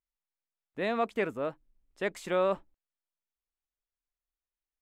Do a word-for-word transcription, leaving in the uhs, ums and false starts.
電話来てるぞ。チェックしろ。